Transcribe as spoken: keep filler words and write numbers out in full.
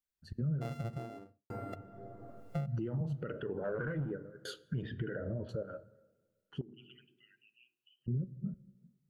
Sí, ¿verdad? Digamos, perturbadora y a la vez inspiradora, o sea, su-